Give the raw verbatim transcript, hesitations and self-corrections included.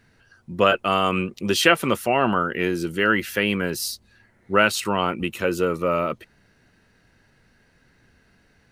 But um, The Chef and the Farmer is a very famous restaurant because of uh,